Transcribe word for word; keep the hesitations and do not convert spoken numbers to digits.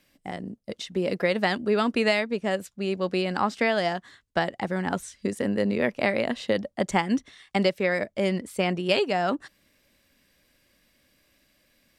and it should be a great event. We won't be there because we will be in Australia, but everyone else who's in the New York area should attend. And if you're in San Diego,